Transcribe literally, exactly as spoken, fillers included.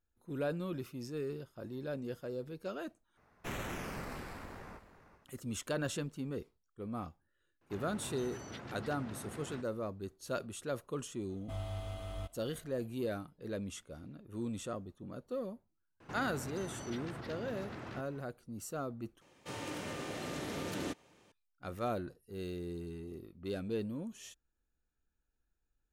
כולנו לפי זה חלילה נהיה חייב וכרת. את משכן השם טימא. כלומר, כיוון שאדם בסופו של דבר בצ... בשלב כלשהו צריך להגיע אל המשכן והוא נשאר בטומאתו, אז יש חיוב כרת על הכניסה בטומאה. אבל אה, בימינו